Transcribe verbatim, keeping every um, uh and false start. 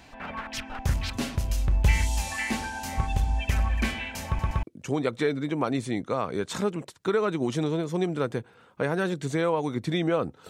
좋은 약재들이 좀 많이 있으니까 예, 차를 좀 끓여가지고 오시는 손님, 손님들한테 한 잔씩 드세요 하고 이렇게 드리면